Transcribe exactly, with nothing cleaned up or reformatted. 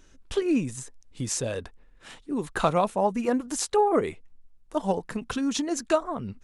"Please," he said, "you have cut off all the end of the story. The whole conclusion is gone."